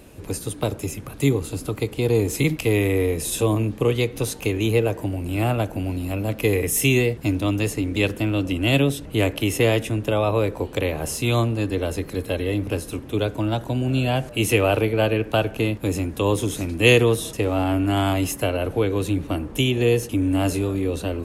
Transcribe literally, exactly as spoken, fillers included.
Puestos participativos. ¿Esto qué quiere decir? Que son proyectos que elige la comunidad, la comunidad es la que decide en dónde se invierten los dineros, y aquí se ha hecho un trabajo de co-creación desde la Secretaría de Infraestructura con la comunidad, y se va a arreglar el parque pues en todos sus senderos, se van a instalar juegos infantiles, gimnasio biosalud